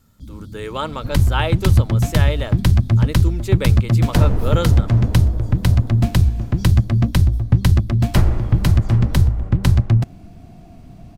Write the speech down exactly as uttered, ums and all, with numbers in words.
दुर्दैवान म्हाका जायत्यो समस्या आयल्यात आनी तुमचे बँकेची म्हाका गरज ना.